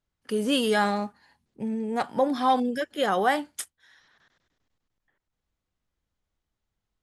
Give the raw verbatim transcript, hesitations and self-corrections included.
Cái gì, ờ, ừm, ngậm bông hồng các kiểu ấy.